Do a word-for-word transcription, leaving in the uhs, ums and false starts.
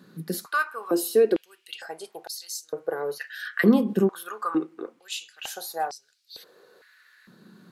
в десктопе у вас все это будет переходить непосредственно в браузер. Они друг с другом очень хорошо связаны.